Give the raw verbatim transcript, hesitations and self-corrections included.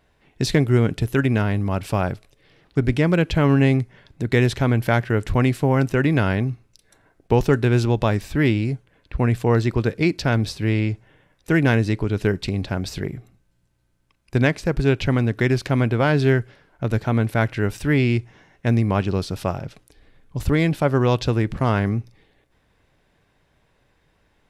is congruent to thirty-nine mod five. We begin by determining the greatest common factor of twenty-four and thirty-nine. Both are divisible by three. twenty-four is equal to eight times three. thirty-nine is equal to thirteen times three. The next step is to determine the greatest common divisor of the common factor of three and the modulus of five. Well, three and five are relatively prime.